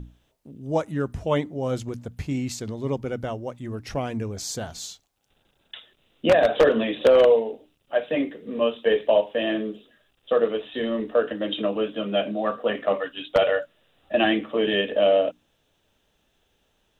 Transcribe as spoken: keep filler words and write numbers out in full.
what your point was with the piece and a little bit about what you were trying to assess. Yeah, certainly. So I think most baseball fans sort of assume per conventional wisdom that more plate coverage is better. And I included uh,